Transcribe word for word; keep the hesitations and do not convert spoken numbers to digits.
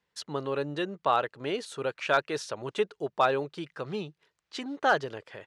इस मनोरंजन पार्क में सुरक्षा के समुचित उपायों की कमी चिंताजनक है।